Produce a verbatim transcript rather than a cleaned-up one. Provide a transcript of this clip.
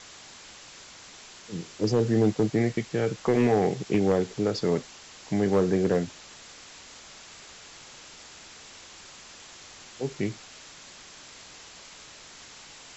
O sea, el pimentón tiene que quedar como igual que la cebolla, como igual de grande. Ok.